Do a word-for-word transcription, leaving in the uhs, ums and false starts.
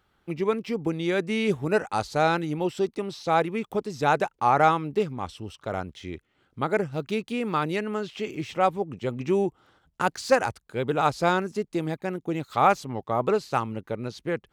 انجمن چھِ بُنیٲدی ہُنر آسان یِمو سۭتۍ تِم ساروٕے کھۄتہٕ زیادٕ آرام دہ محسوٗس کران چھِ، مگر حقیقی مانیَن منٛز چھِ اشرافیہُک جنگجو اکثر اتھ قٲبل آسان زِ تِم ہٮ۪کَن کُنہِ خاص مُقابلَس سامنہٕ کرنَس پٮ۪ٹھ۔